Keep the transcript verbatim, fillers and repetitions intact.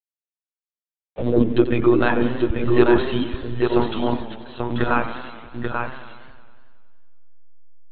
Route de Pégonal, zéro six, zéro trente, cent Grasse, Grasse.